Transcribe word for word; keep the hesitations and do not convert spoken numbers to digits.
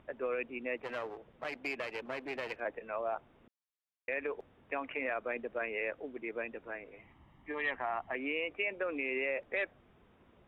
authority နဲ့ကျွန်တော်ကိုမိုက်ပေးလိုက်တယ်မိုက်ပေးလိုက်တဲ့ခါကျွန်တော်ကအဲလိုကြောင်းချင်းရပိုင်းတစ်ပိုင်းရဲ့ဥပဒေပိုင်းတစ်ပိုင်းရဲ့ပြောရခါအရင်ကျင့်သုံးနေတဲ့